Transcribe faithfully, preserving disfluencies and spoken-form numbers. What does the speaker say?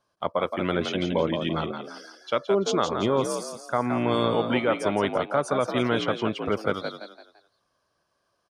apară filmele și în limba originală. Și atunci, na, eu sunt cam obligat să mă uit acasă la filme și atunci prefer